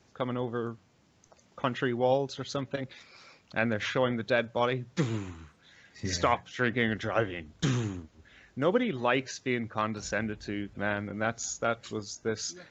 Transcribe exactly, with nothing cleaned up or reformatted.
coming over country walls or something, and they're showing the dead body. Yeah. Stop drinking and driving. Nobody likes being condescended to, man, and that's that was this